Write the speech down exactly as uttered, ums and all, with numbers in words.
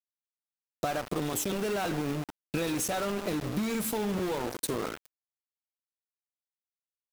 Para promoción del álbum, realizaron el Beautiful World Tour.